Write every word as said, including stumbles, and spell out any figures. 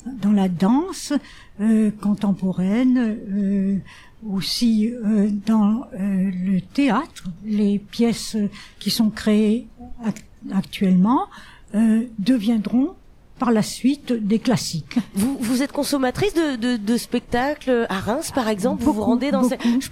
dans la danse euh, contemporaine, euh, aussi euh, dans euh, le théâtre, les pièces qui sont créées act- actuellement euh, deviendront par la suite des classiques. Vous, vous êtes consommatrice de, de, de spectacles à Reims, par exemple? Beaucoup, vous vous rendez dans ces...